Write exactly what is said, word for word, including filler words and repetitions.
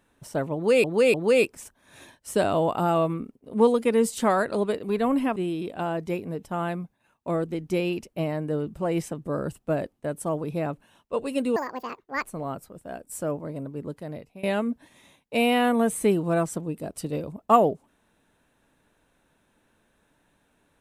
several week, week, weeks. So um, we'll look at his chart a little bit. We don't have the uh, date and the time or the date and the place of birth, but that's all we have. But we can do a lot with that. Lots and lots with that. So we're going to be looking at him. And let's see, what else have we got to do? Oh,